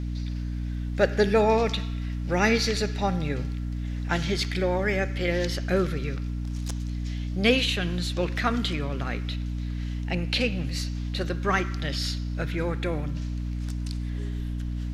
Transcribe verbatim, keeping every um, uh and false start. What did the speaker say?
But the Lord rises upon you, and his glory appears over you. Nations will come to your light, and kings to the brightness of your dawn.